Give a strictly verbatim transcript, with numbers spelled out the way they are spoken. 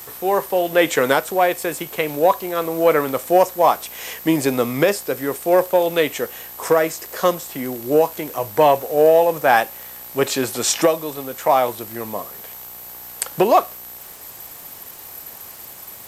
fourfold nature, and that's why it says he came walking on the water in the fourth watch. It means in the midst of your fourfold nature, Christ comes to you walking above all of that, which is the struggles and the trials of your mind. But look,